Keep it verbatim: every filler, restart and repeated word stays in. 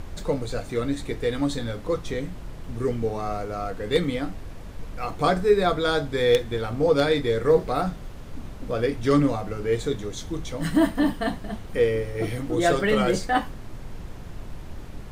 Las conversaciones que tenemos en el coche rumbo a la academia, aparte de hablar de, de la moda y de ropa, ¿vale? Yo no hablo de eso, yo escucho. Eh, vosotras